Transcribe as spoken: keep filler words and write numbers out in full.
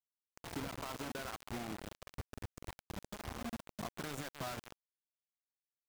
que a fazenda era pronta. Apresentar